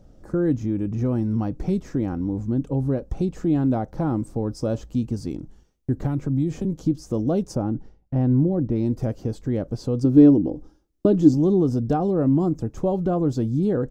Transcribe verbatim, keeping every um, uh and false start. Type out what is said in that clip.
encourage you to join my Patreon movement over at patreon.com forward slash geekazine. Your contribution keeps the lights on and more Day in Tech History episodes available. Pledge as little as a dollar a month or twelve dollars a year,